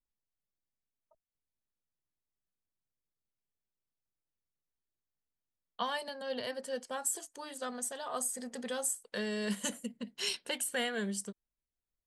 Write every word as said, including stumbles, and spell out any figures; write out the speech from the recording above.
Aynen öyle. Evet, evet, ben sırf bu yüzden mesela Astrid'i biraz e, pek sevmemiştim.